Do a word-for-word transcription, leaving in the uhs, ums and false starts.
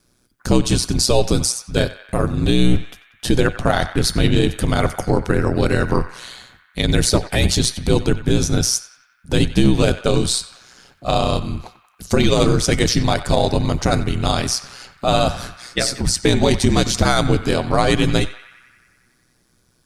coaches, consultants that are new to their practice, maybe they've come out of corporate or whatever, and they're so anxious to build their business, they do let those um, freeloaders, I guess you might call them, I'm trying to be nice, uh, yep. spend way too much time with them, right? And they